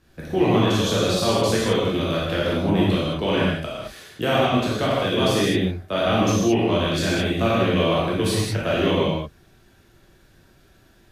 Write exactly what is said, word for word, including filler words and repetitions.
Kulman jos osata sauva sekoittimella tai käytä monitoimikonetta. Ja annokset kahteen lasiin tai annos pulloon, eli sen niin tarjolla, että lusikka tai juo.